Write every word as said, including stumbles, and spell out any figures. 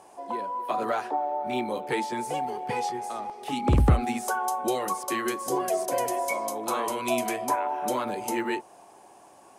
Yeah, Father, I need more patience. Need more patience. Uh, keep me from these warring spirits. Warring spirits. I don't even wanna hear it.